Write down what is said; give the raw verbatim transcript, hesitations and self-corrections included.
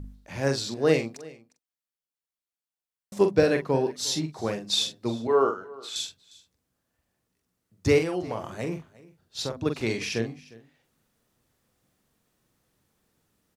has linked alphabetical sequence the words Deomai, supplication,